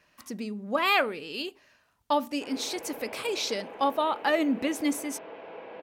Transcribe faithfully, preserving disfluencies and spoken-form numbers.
to be wary of the enshittification of our own businesses.